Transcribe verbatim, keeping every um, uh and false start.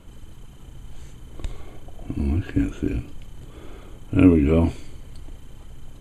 Oh, I can't see it. There we go.